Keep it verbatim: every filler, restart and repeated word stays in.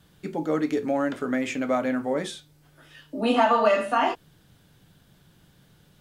People go to get more information about InnerVoice? We have a website.